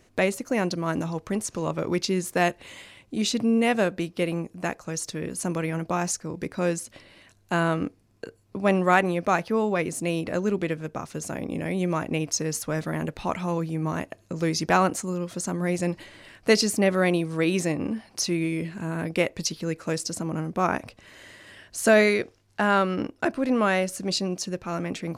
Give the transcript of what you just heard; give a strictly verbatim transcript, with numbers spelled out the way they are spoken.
basically undermine the whole principle of it, which is that you should never be getting that close to somebody on a bicycle, because um, when riding your bike, you always need a little bit of a buffer zone. You know, you might need to swerve around a pothole, you might lose your balance a little for some reason. There's just never any reason to uh, get particularly close to someone on a bike. So um, I put in my submission to the Parliamentary